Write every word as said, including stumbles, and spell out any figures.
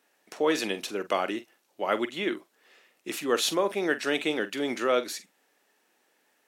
poison into their body, why would you? If you are smoking or drinking or doing drugs,